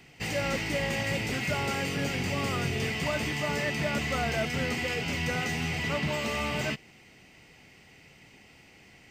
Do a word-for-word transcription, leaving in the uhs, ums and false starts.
It's okay, cause all I really wanted was to buy a cup, but a boom gave me cup. I wanna